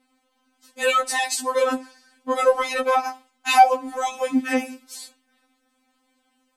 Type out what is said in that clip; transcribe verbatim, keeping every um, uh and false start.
In our text, we're gonna we're gonna read about how a growing pains.